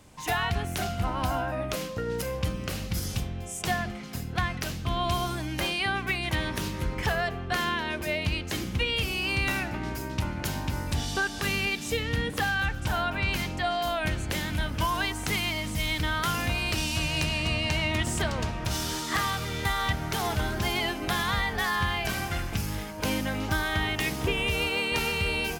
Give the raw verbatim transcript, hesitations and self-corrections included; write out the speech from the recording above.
drive us apart. Stuck like a bull in the arena, cut by rage and fear. But we choose our toreadors and the voices in our ears. So I'm not gonna live my life in a minor key.